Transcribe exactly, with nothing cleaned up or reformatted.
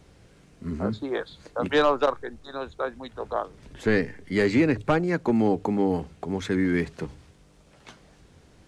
Uh-huh. Así es. También y... los argentinos están muy tocados. Sí. ¿Y allí en España cómo, cómo, cómo se vive esto?